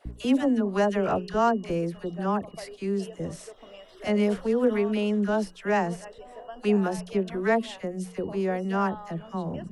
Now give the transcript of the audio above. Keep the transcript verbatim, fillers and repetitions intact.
Even the weather of God days would not excuse this, and if we would remain thus dressed, we must give directions that we are not at home.